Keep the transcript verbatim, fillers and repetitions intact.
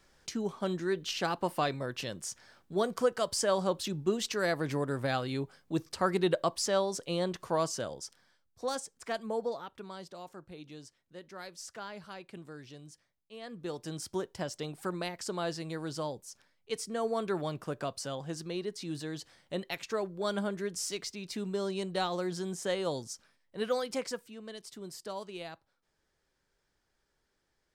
two hundred Shopify merchants. One-click upsell helps you boost your average order value with targeted upsells and cross-sells. Plus, it's got mobile-optimized offer pages that drive sky-high conversions and built-in split testing for maximizing your results. It's no wonder One-Click Upsell has made its users an extra one hundred sixty-two million dollars in sales. And it only takes a few minutes to install the app.